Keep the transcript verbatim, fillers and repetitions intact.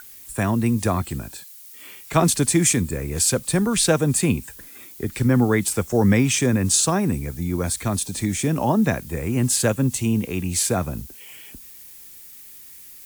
Founding Document. Constitution Day is September seventeenth. It commemorates the formation and signing of the U S Constitution on that day in seventeen eighty-seven.